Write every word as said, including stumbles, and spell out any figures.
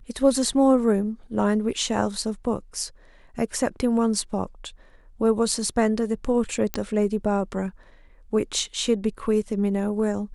It was a small room lined with shelves of books, except in one spot, where was suspended the portrait of Lady Barbara, which she had bequeathed him in her will,